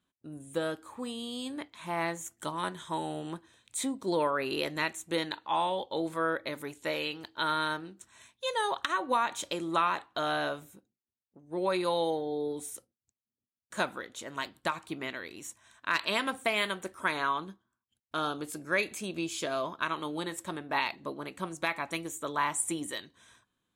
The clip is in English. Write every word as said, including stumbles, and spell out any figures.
the queen has gone home to glory, and that's been all over everything. Um, you know, I watch a lot of royals coverage and like documentaries. I am a fan of The Crown. Um, it's a great T V show. I don't know when it's coming back, but when it comes back, I think it's the last season.